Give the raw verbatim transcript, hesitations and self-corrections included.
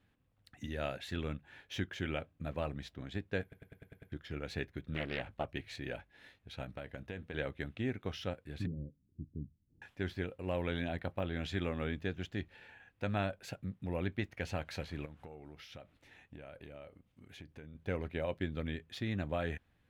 Ja silloin syksyllä mä valmistuin sitten syksyllä seitsemänkymmentäneljä papiksi ja, ja sain paikan Temppeliaukion kirkossa. Ja sitten tietysti laulelin aika paljon. Silloin olin tietysti tämä, mulla oli pitkä saksa silloin koulussa ja, ja sitten teologiaopintoni siinä vaiheessa